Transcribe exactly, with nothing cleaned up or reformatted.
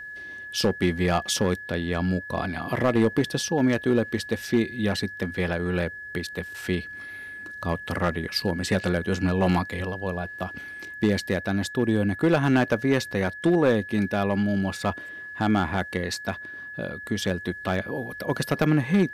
sopivia soittajia mukaan. Ja radio piste suomi ät yle piste fi ja sitten vielä yle piste fi kautta Radio Suomi. Sieltä löytyy sellainen lomake, jolla voi laittaa viestiä tänne studioon. Ja kyllähän näitä viestejä tuleekin. Täällä on muun muassa hämähäkeistä kyselty, tai oikeastaan tämmöinen